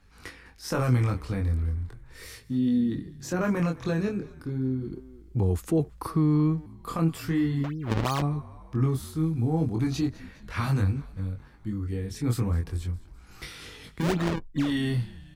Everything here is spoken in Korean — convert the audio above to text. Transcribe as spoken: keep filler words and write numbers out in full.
사라 맥락클랜의 노래입니다. 이 사라 맥락클랜은 그 뭐 포크, 컨트리, 락, 블루스 뭐 뭐든지 다 하는 미국의 싱어송라이터죠. 근데 이